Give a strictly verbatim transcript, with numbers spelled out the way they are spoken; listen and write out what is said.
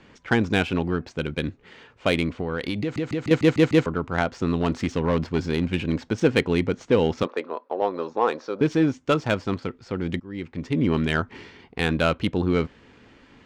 transnational groups that have been fighting for a diff, diff, diff, diff, diff, diff, diff, order perhaps than the one Cecil Rhodes was envisioning specifically, but still something along those lines. So this is does have some sort of degree of continuum there, and uh, people who have